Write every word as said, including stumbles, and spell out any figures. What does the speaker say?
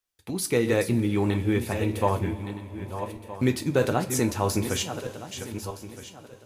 Bußgelder in Millionenhöhe verhängt worden. Mit über dreizehntausend Verstößen.